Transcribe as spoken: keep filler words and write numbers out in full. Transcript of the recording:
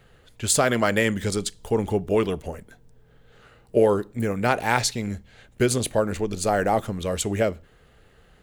just signing my name because it's quote unquote boilerplate, or, you know, not asking business partners what the desired outcomes are. So we have